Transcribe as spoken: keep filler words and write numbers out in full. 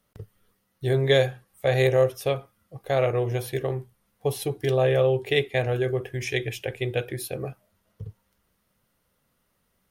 Gyönge, fehér arca, akár a rózsaszirom, hosszú pillái alól kéken ragyogott hűséges tekintetű szeme.